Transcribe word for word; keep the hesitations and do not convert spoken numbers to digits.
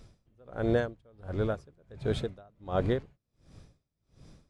जर अन्याय आमच्यावर झालेला असेल तर त्याच्याविषयी दाद मागेल.